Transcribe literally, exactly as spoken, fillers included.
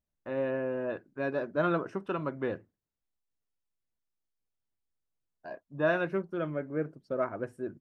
آه ده, ده, ده انا لما شفته لما كبرت. ده انا شفته لما كبرت بصراحه، بس